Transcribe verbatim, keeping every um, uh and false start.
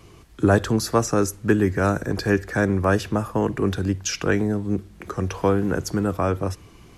Leitungswasser ist billiger, enthält keinen Weichmacher und unterliegt strengeren Kontrollen als Mineralwasser.